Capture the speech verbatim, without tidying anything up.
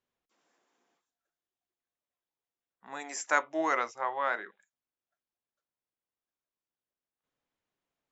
Мы не с тобой разговариваем.